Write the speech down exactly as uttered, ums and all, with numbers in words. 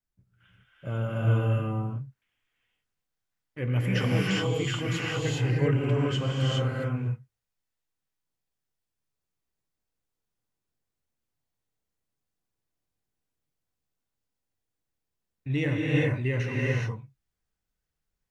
آه مفيش خالص، مفيش خالص حاجة زي جو الهدوء ولا الكلام ده. ليها ليها ليها شغل، ليها شغل.